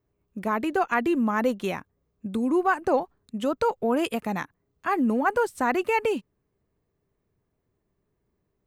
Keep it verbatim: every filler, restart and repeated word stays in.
ᱜᱟᱹᱰᱤ ᱫᱚ ᱟᱹᱰᱤ ᱢᱟᱨᱮ ᱜᱮᱭᱟ, ᱫᱩᱲᱩᱵᱼᱟᱜ ᱫᱚ ᱡᱚᱛᱚ ᱚᱲᱮᱡ ᱟᱠᱟᱱᱟ ᱟᱨ ᱱᱚᱶᱟ ᱫᱚ ᱥᱟᱹᱨᱤᱜᱮ ᱟᱹᱰᱤ